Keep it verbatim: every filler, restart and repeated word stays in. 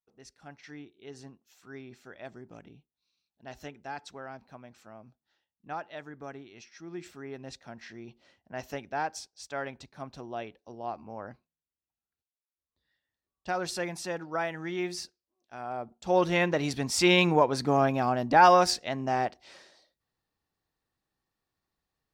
this country isn't free for everybody. And I think that's where I'm coming from. Not everybody is truly free in this country, and I think that's starting to come to light a lot more. Tyler Seguin said Ryan Reeves uh, told him that he's been seeing what was going on in Dallas and that